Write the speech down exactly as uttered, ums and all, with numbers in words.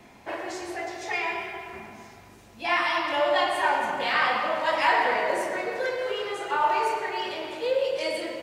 Because she's such a tramp. Yeah, I know that sounds bad, but whatever. The Springflip Queen is always pretty, and Katie isn't